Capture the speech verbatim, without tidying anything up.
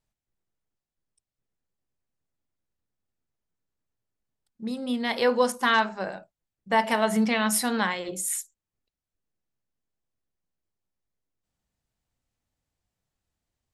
Menina, eu gostava daquelas internacionais.